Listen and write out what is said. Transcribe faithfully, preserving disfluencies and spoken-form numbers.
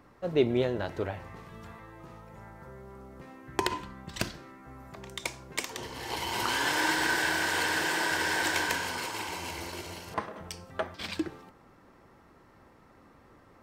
de miel natural.